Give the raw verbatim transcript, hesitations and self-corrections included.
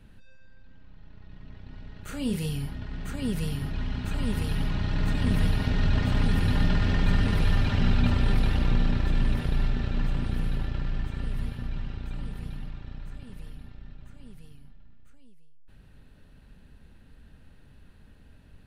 Preview, preview, preview, preview.